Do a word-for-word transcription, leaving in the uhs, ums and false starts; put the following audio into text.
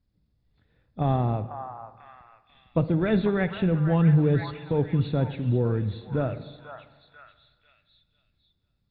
Uh, but the resurrection of one who has spoken such words does.